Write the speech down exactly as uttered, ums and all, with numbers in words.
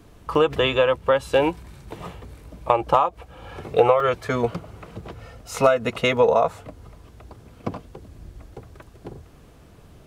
clip that you gotta press in on top in order to slide the cable off.